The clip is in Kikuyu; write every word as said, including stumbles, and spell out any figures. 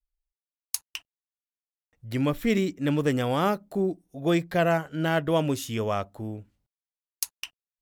Jumapili nĩ mũthenya waku gũikara na andũ a mũciĩ waku.